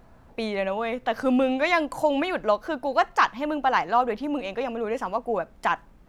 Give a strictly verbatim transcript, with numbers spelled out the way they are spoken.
ปีเลยนะเว้ยแต่คือมึงก็ยังคงไม่หยุดรกคือกูก็จัดให้มึงไปหลายรอบโดยที่มึงเองก็ยังไม่รู้ด้วยซ้ำว่ากูแบบจัด